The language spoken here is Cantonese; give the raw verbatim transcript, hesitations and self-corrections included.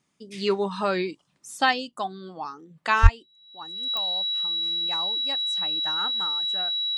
要去西貢橫街搵個朋友一齊打麻雀